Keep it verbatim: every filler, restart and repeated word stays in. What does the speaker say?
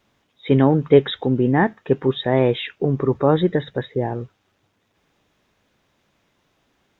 sinó un text combinat que posseeix un propòsit especial.